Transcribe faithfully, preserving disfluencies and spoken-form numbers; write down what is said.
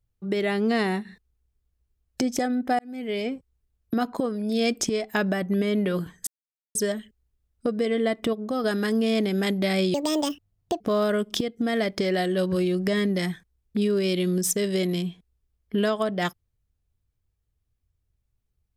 obedo anga tye cam family ma kom nyer tye Albert Mendo obedo latuk goga ma ngene mada i Uganda oporo kit ma latelo lobo Uganda Yoweri Museveni loko dak